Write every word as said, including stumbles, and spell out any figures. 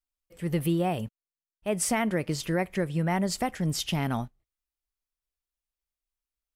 through the V A. Ed Sandrick is director of Humana's Veterans Channel.